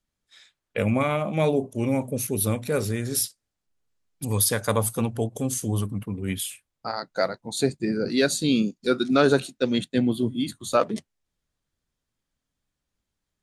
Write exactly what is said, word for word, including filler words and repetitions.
É uma, uma loucura, uma confusão que às vezes você acaba ficando um pouco confuso com tudo isso. Ah, cara, com certeza. E assim, eu- nós aqui também temos o risco, sabe?